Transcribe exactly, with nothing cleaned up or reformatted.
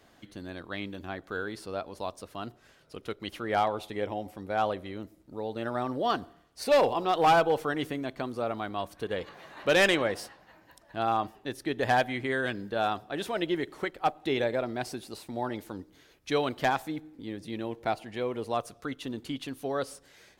and then it rained in High Prairie, so that was lots of fun. So it took me three hours to get home from Valley View and rolled in around one. So I'm not liable for anything that comes out of my mouth today. But anyways, um, it's good to have you here, and uh, I just wanted to give you a quick update. I got a message this morning from Joe and Kathy. You, as you know, Pastor Joe does lots of preaching and teaching for us,